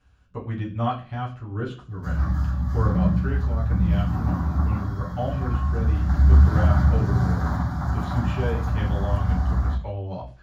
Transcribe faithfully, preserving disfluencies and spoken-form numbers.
but we did not have to risk the raft for about three o'clock in the afternoon, when we were almost ready to put the raft overboard. The Suchet came along and took us all off.